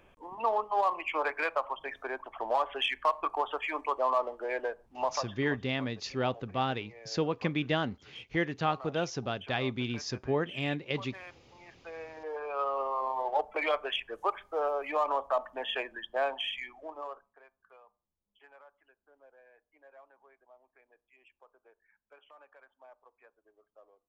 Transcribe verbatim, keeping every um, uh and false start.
Nu, nu am niciun regret, a fost o experiență frumoasă și faptul că o să fiu întotdeauna lângă ele mă face. Severe damage throughout the body. So what can be done? Here to talk with us about diabetes support and education. Este uh, o perioadă și de vârstă. Eu anul ăsta împlinesc șaizeci de ani și uneori cred că generațiile tânere, tinere au nevoie de mai multă energie și poate de persoane care sunt mai apropiate de vârsta lor.